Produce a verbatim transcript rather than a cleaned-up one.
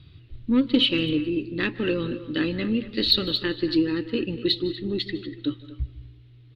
Molte scene di Napoleon Dynamite sono state girate in quest'ultimo istituto.